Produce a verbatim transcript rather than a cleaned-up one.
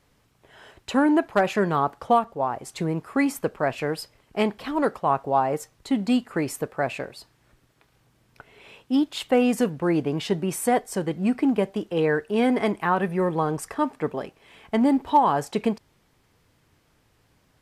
Turn the pressure knob clockwise to increase the pressures and counterclockwise to decrease the pressures. Each phase of breathing should be set so that you can get the air in and out of your lungs comfortably, and then pause to continue.